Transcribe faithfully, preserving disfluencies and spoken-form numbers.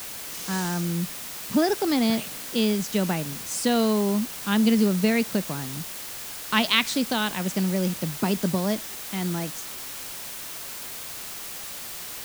Um, Political Minute is Joe Biden. So I'm going to do a very quick one. I actually thought I was going to really have to bite the bullet and like